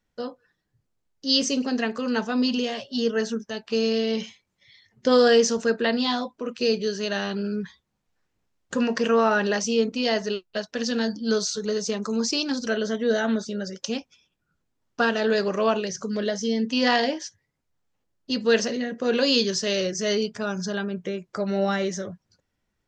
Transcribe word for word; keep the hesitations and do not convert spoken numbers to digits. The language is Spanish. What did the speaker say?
y se encuentran con una familia y resulta que todo eso fue planeado porque ellos eran como que robaban las identidades de las personas, los les decían como sí, nosotros los ayudamos y no sé qué, para luego robarles como las identidades y poder salir al pueblo y ellos se, se dedicaban solamente como a eso.